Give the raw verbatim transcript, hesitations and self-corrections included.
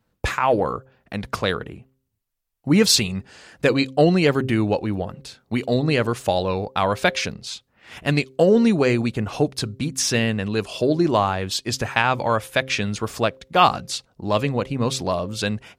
power, and clarity. We have seen that we only ever do what we want. We only ever follow our affections. And the only way we can hope to beat sin and live holy lives is to have our affections reflect God's, loving what He most loves and